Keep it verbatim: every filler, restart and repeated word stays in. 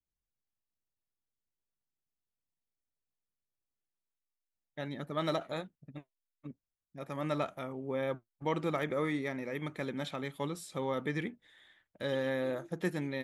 يعني اتمنى لا. اتمنى لا. وبرضه لعيب قوي، يعني لعيب ما اتكلمناش عليه خالص، هو بدري. آه، حته ان